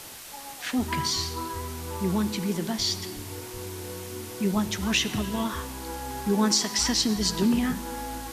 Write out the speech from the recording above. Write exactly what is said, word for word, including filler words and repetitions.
Focus. You want to be the best. You want to worship Allah. You want success in this dunya.